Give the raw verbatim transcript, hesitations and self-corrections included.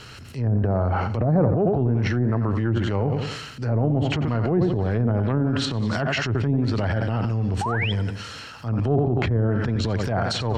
And uh, but I had a vocal injury a number of years ago that almost took my voice away, and I learned some extra things that I had not known beforehand on vocal care and things like that. So